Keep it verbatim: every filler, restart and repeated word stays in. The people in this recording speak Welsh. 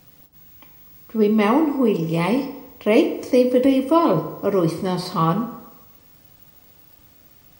Dwi mewn hwyliau reit ddifrifol yr wythnos hon.